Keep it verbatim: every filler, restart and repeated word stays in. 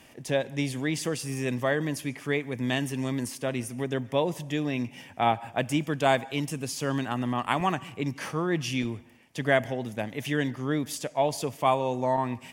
to these resources, these environments we create with men's and women's studies, where they're both doing uh, a deeper dive into the Sermon on the Mount. I want to encourage you to grab hold of them. If you're in groups, to also follow along